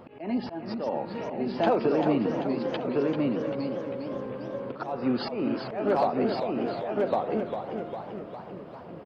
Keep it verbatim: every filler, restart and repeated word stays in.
Any sense at all. It's totally meaningless. Totally meaningless. Because you see, everybody sees everybody.